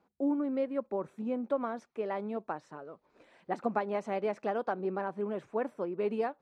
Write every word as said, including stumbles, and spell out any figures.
uno coma cinco por ciento más que el año pasado. Las compañías aéreas, claro, también van a hacer un esfuerzo. Iberia